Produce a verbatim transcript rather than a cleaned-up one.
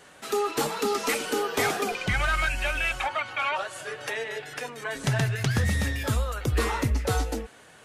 Cameraman जल्दी focus करो। बस एक नजर